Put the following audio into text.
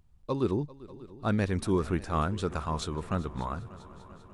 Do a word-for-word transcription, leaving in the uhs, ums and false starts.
A little. I met him two or three times at the house of a friend of mine.